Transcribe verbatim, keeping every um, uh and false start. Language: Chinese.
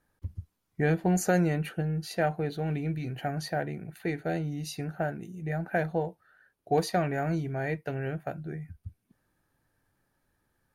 元丰三年春，夏惠宗林秉常下令废藩夷，行汉礼，梁太后、国相梁以埋等人反对。